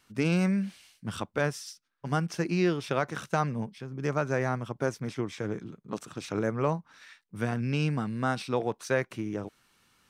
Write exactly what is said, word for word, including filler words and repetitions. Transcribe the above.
דין מחפש אומן צעיר שרק החתמנו, שבדיעבד זה היה מחפש מישהו שלא צריך לשלם לו, ואני ממש לא רוצה, כי